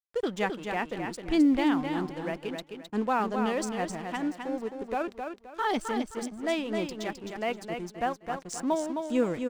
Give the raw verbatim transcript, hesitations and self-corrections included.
Little Jackie Gaffin was pinned down under the wreckage, and while the nurse had her hands full with the goat, Hyacinth was laying into Jackie's legs with his belt like a small fury.